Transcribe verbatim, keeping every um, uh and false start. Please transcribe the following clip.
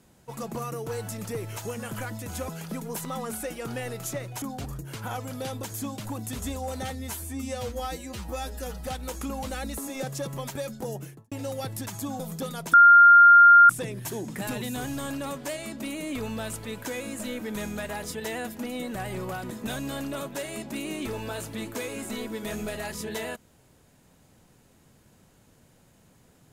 Talk about a wedding day. When I crack the joke, you will smile and say your man in check too. I remember too, could to do when I need see ya. Why you back? I got no clue. When I need see ya, chip on people. You know what to do. I've done a saying too. Carly, no, no, no, baby, you must be crazy. Remember that you left me, now you want me. No, no, no, baby, you must be crazy. Remember that you left.